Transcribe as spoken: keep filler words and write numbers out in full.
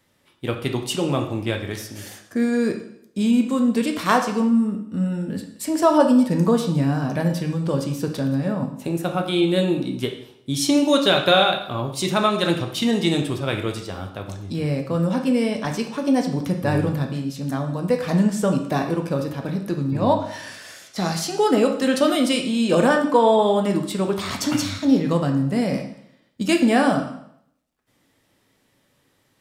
이렇게 녹취록만 공개하기로 했습니다. 그 이분들이 다 지금 음, 생사 확인이 된 것이냐라는 질문도 어제 있었잖아요. 생사 확인은 이제 이 신고자가 어, 혹시 사망자랑 겹치는지는 조사가 이루어지지 않았다고 합니다. 예, 그건 확인해 아직 확인하지 못했다 음. 이런 답이 지금 나온 건데 가능성 있다 이렇게 어제 답을 했더군요. 음. 자, 신고 내역들을 저는 이제 이 열한 건의 녹취록을 다 천천히 읽어봤는데 이게 그냥